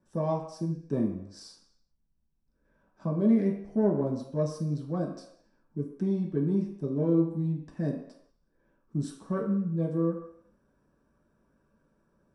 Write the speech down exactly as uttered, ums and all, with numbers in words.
thoughts and things. How many a poor one's blessings went with thee beneath the low green tent, whose curtain never